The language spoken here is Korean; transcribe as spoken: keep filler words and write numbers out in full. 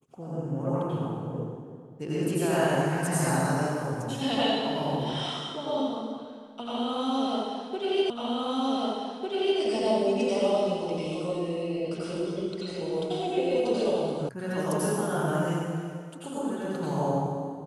고 네 의지가 강하지 않아서 와. 아 흐리 아 흐리는 그냥 목이 들어가는 건데 이거는 그 물 그거 통을 빼고 들어가는 그래서 어쨌거나 나는 쪼끔 그래도 더